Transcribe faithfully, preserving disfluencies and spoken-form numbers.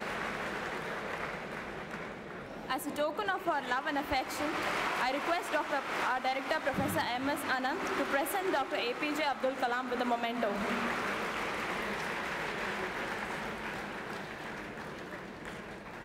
As a token of our love and affection, I request Doctor our Director, Professor M S Anand, to present Doctor A P J Abdul Kalam with a memento.